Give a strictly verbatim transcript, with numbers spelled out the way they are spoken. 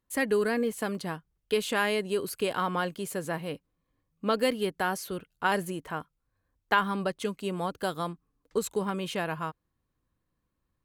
سڈورا نے سمجھا کہ شاید یہ اس کے اعمال کی سزا ہے مگر یہ تاثر عارضی تھا تاہم بچوں کی موت کا غم اس کو ہمیشہ رہا۔